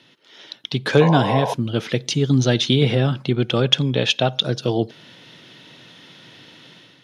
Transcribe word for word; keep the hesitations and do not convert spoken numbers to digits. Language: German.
Die Kölner Häfen reflektieren seit jeher die Bedeutung der Stadt als Europawege.